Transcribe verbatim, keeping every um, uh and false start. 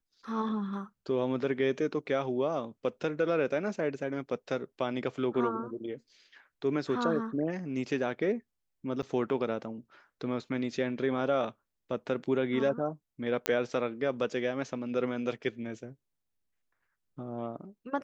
हाँ हाँ हाँ तो हम उधर गए थे, तो क्या हुआ, पत्थर डला रहता है ना साइड साइड में, पत्थर पानी का फ्लो को रोकने हाँ के लिए। तो मैं सोचा हाँ हाँ इसमें नीचे जाके मतलब फोटो कराता हूँ। तो मैं उसमें नीचे एंट्री मारा, पत्थर पूरा गीला हाँ। था, मेरा पैर सरक गया, बच गया मैं समंदर में अंदर गिरने से। हाँ।